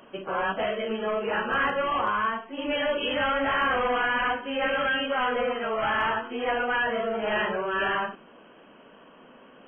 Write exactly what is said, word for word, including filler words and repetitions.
Y para hacer de mi novia Maroa, si me lo quiero la roa, si a lo iba de roa, si a lo va de roa.